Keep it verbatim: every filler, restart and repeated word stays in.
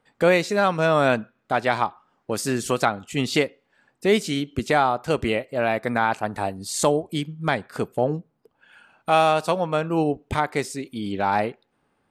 各位线上朋友们，大家好，我是所长俊宪。这一集比较特别，要来跟大家谈谈收音麦克风。呃，从我们录 Podcast 以来，